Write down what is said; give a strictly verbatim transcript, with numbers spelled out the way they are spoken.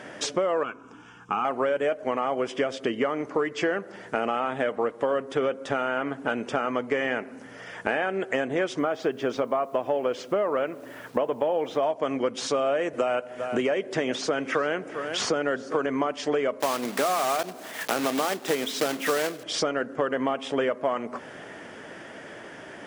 Spirit. I read it when I was just a young preacher, and I have referred to it time and time again. And in his messages about the Holy Spirit, Brother Bowles often would say that the eighteenth century centered pretty muchly upon God, and the nineteenth century centered pretty muchly upon